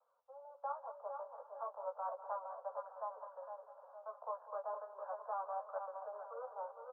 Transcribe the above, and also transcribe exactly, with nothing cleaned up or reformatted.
You need not have taken the trouble about accounts of expenditures. Of course, whatever you have done, I perfectly approve of.